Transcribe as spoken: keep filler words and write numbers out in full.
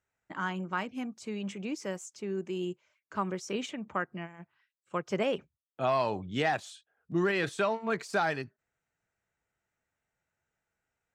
I invite him to introduce us to the conversation partner for today. Oh, yes. Maria, so excited.